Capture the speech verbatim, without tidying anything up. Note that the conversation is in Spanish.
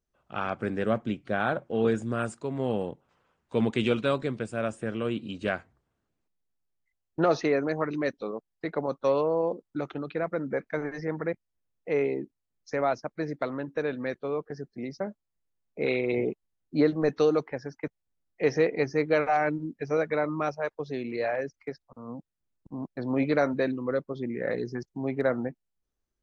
a aprender o aplicar, o es más como, como que yo tengo que empezar a hacerlo y, y ya. No, sí, es mejor el método. Sí, como todo lo que uno quiere aprender, casi siempre eh, se basa principalmente en el método que se utiliza. eh, y el método lo que hace es que ese, ese gran, esa gran masa de posibilidades que son, mm, es muy grande, el número de posibilidades es muy grande,